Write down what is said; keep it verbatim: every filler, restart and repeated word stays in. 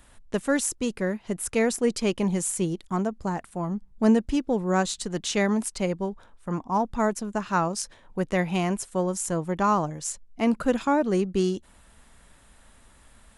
The first speaker had scarcely taken his seat on the platform when the people rushed to the chairman's table from all parts of the house with their hands full of silver dollars, and could hardly be